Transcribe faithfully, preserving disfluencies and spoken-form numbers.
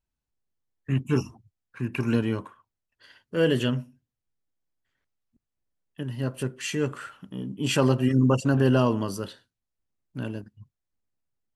Kültür. Kültürleri yok. Öyle canım. Yani yapacak bir şey yok. Ee, İnşallah dünyanın başına bela olmazlar. Öyle.